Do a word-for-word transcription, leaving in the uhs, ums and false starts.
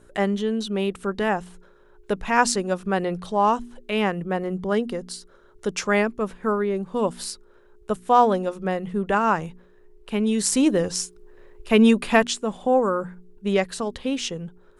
engines made for death, the passing of men in cloth and men in blankets, the tramp of hurrying hoofs, the falling of men who die. Can you see this? Can you catch the horror, the exultation,